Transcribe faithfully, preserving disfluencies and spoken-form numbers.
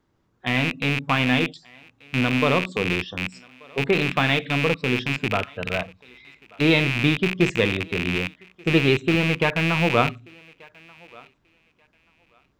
and infinite number of solutions. Okay, infinite number of solutions की बात कर रहा है ए एंड बी की किस वैल्यू के लिए। तो देखिए इसके लिए हमें क्या करना होगा,